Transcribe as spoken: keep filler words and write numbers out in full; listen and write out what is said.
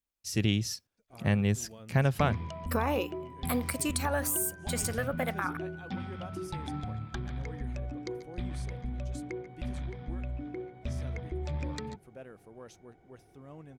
cities, and it's kind of fun. Great. And could you tell us just a little bit about... What you're about to say is important. I know where you're headed, but before you say it, just because we're, we're this is how the work, for better or for worse, we're, we're thrown in